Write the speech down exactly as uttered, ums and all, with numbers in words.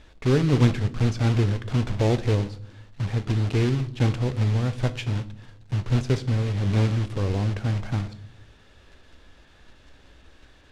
During the winter Prince Andrew had come to Bald Hills, and had been gay, gentle, and more affectionate than Princess Mary had known him for a long time past.